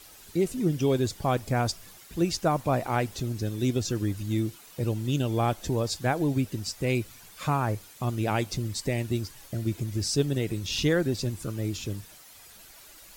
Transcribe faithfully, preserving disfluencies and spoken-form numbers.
If you enjoy this podcast, please stop by iTunes and leave us a review. It'll mean a lot to us. That way we can stay high on the iTunes standings and we can disseminate and share this information